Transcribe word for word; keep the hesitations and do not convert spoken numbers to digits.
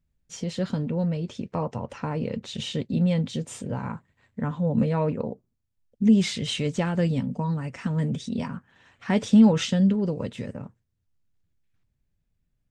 其实很多媒体报道它也只是一面之词啊，然后我们要有历史学家的眼光来看问题呀，还挺有深度的，我觉得。